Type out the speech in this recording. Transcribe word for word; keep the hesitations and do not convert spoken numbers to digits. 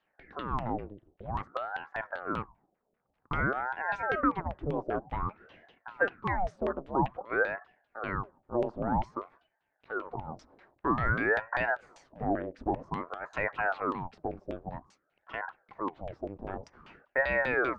Tools out there. Sort of like Rolls Royce. It's very expensive. Very expensive. Yeah, sometimes.